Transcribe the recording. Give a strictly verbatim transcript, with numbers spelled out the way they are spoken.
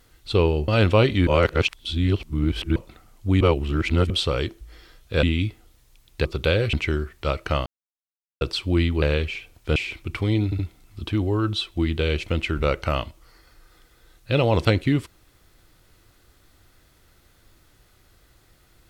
So I invite you to see Weebowser's website at e dash venture dot com. That's we dash between the two words, we dash venture dot com. And I want to thank you for